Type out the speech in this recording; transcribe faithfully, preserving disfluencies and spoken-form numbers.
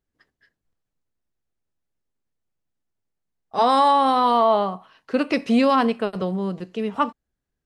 아, 그렇게 비유하니까 너무 느낌이 확